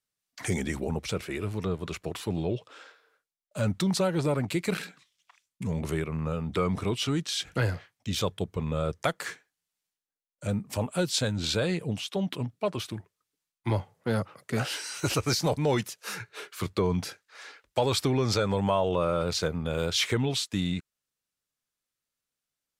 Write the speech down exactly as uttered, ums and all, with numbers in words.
Gingen die gewoon observeren voor de, voor de sport, voor de lol. En toen zagen ze daar een kikker, ongeveer een, een duim groot zoiets. Ah, ja. Die zat op een uh, tak. En vanuit zijn zij ontstond een paddenstoel. Maar, ja, oké. Okay. Dat is nog nooit vertoond. Paddenstoelen zijn normaal uh, zijn, uh, schimmels die